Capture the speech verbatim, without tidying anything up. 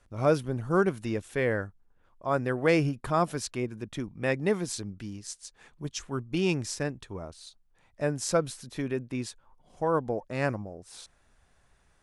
The husband heard of the affair. On their way, he confiscated the two magnificent beasts which were being sent to us, and substituted these horrible animals.